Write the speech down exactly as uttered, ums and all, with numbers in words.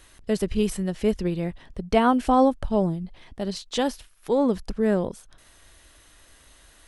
There's a piece in the Fifth Reader, The Downfall of Poland, that is just full of thrills.